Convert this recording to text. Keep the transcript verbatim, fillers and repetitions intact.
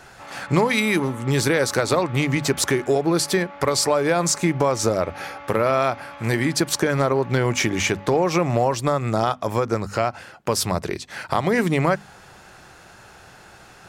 Ну и не зря я сказал, Дни Витебской области, про Славянский базар, про Витебское народное училище тоже можно на ВДНХ посмотреть. А мы внимательно...